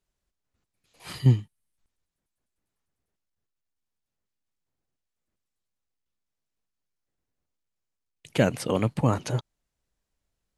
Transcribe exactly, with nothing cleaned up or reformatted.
Hm. Ganz ohne Pointe.